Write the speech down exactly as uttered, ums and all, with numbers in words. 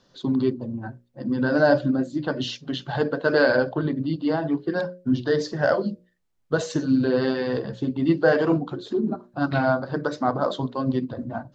مقسوم جدا يعني، يعني لان انا في المزيكا مش مش بحب اتابع كل جديد يعني وكده، مش دايس فيها قوي. بس ال- في الجديد بقى غير ام كلثوم، لا انا بحب اسمع بهاء سلطان جدا يعني.